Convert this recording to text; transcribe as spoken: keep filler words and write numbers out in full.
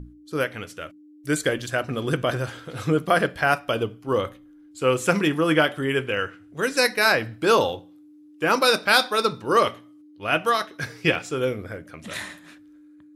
So that kind of stuff. This guy just happened to live by the live by a path by the brook. So somebody really got creative there. Where's that guy? Bill. Down by the path by the brook. Ladbrock? Yeah, so then that comes up.